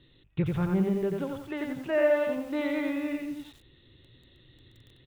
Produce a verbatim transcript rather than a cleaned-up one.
Gefangen in der Sucht, lebenslänglich.